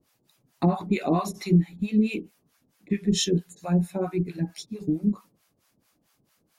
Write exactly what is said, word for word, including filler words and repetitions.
Auch die Austin Healey-typische zweifarbige Lackierung